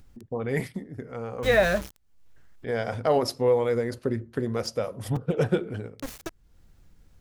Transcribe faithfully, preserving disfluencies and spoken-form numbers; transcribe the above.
funny. Um, yeah. Yeah, I won't spoil anything. It's pretty pretty messed up.